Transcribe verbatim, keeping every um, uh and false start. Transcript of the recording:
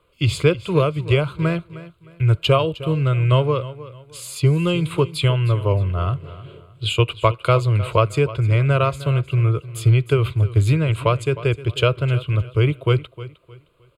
И след това видяхме началото на нова силна инфлационна вълна, защото пак казвам, инфлацията не е нарастването на цените в магазина, инфлацията е печатането на пари, което